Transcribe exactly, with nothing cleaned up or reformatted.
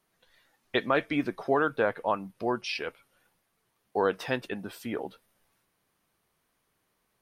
It might be the quarter-deck on board ship, or a tent in the field.